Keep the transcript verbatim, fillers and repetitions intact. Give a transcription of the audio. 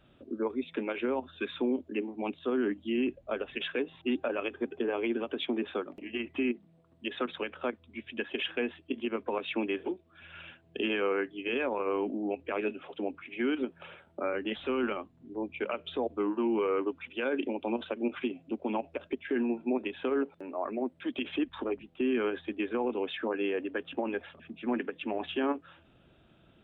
Le risque majeur, ce sont les mouvements de sol liés à la sécheresse et à la, ré- et la réhydratation des sols. L'été, les sols se rétractent du fait de la sécheresse et de l'évaporation des eaux. Et euh, l'hiver, euh, ou en période fortement pluvieuse, euh, les sols donc absorbent l'eau, euh, l'eau pluviale et ont tendance à gonfler. Donc on est en perpétuel mouvement des sols. Normalement, tout est fait pour éviter euh, ces désordres sur les, les bâtiments neufs. Effectivement, les bâtiments anciens,